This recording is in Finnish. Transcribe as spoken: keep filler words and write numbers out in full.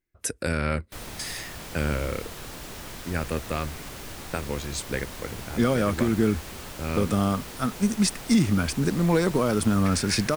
Öö, öö, ja tota, tämän voi siis leikata pois. Joo, joo, kyllä, kyllä. Öö, tota, mistä ihmeestä? Mulla on joku ajatus mielessä, että